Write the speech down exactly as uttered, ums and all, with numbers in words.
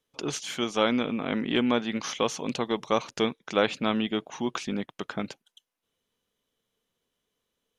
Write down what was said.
ist für seine in einem ehemaligen Schloss untergebrachte, gleichnamige Kurklinik bekannt.